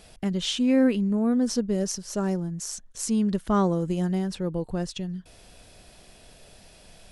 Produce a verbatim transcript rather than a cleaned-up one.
and a sheer, enormous abyss of silence seemed to follow the unanswerable question.